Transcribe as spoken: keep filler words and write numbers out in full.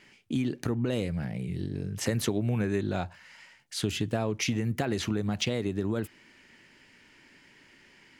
Il problema, il senso comune della società occidentale sulle macerie del welfare